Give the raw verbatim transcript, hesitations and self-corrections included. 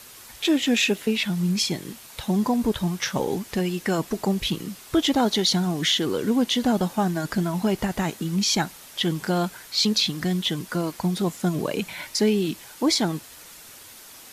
这就是非常明显同工不同酬的一个不公平。不知道就相安无事了，如果知道的话呢，可能会大大影响整个心情跟整个工作氛围。所以我想